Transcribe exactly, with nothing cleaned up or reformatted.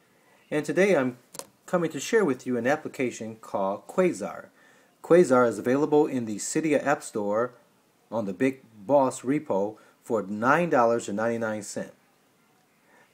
And today I'm coming to share with you an application called Quasar. Quasar is available in the Cydia App Store on the Big Boss repo for nine dollars and ninety-nine cents.